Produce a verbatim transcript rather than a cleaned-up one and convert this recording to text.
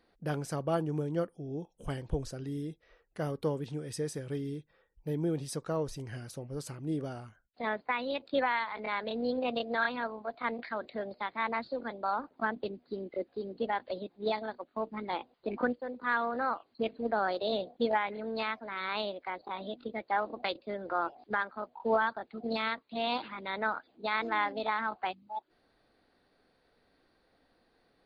ดังชาวบ้านอยู่เมืองยอดอูแขวงพงสาลีกล่าวต่อวิทยุเอเสรีในมื้อวันที่ยี่สิบเก้าสิงหาคมสองพันยี่สิบสามนี้ว่าเจ้าสาเหตุที่ว่าอันน่ะแม่นยิงเด็กน้อยเฮาบ่ทันเข้าถึงสาธารณสุขหั่นบ่ความเป็นจริงตัวจริงที่ว่าไปเฮ็ดเวียกแล้วก็พบหั่นแหละเป็นคนชนเผ่าเนาะเฮ็ดผู้ดอยเด้ที่ว่ายุ่งยากหลายการสาเหตุที่เขาเจ้าบ่ไปถึงก็บางครอบครัวก็ทุกข์ยากแท้หั่นน่ะเนาะย่านว่าเวลาเฮาไป